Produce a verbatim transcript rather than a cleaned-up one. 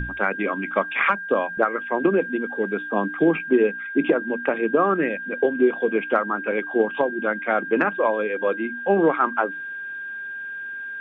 متحده آمریکا که حتی در رفراندوم اقلیم کردستان پشت به یکی از متحدان عمده خودش در منطقه کردها بودن کرد به نفع آقای عبادی، اون رو هم از